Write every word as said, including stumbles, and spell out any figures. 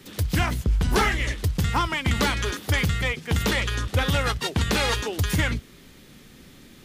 Just bring it! How many rappers think they could spit that lyrical, lyrical Tim